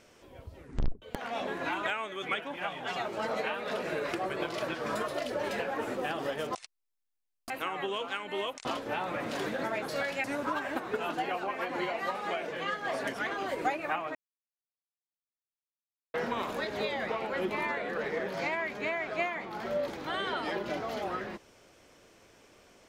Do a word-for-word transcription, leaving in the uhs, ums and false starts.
Alan with Michael? Alan right here. Alan below? Alan below? Alright, so we got one question. Right here. Alan. Come on. Where's Gary? Where's Gary? Gary, Gary, Gary. Come on.